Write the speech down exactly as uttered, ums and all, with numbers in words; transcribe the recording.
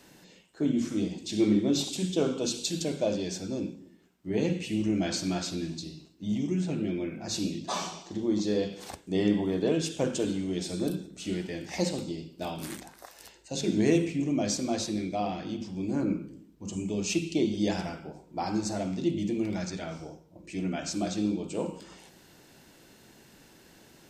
그 이후에 지금 읽은 십칠 절부터 십칠 절까지에서는 왜 비유를 말씀하시는지 이유를 설명을 하십니다. 그리고 이제 내일 보게 될 십팔 절 이후에서는 비유에 대한 해석이 나옵니다. 사실 왜 비유를 말씀하시는가 이 부분은 뭐 좀 더 쉽게 이해하라고 많은 사람들이 믿음을 가지라고 비유를 말씀하시는 거죠.